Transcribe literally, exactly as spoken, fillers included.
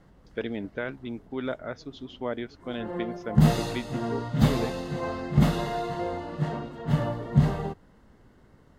experimental vincula a sus usuarios con el pensamiento crítico y el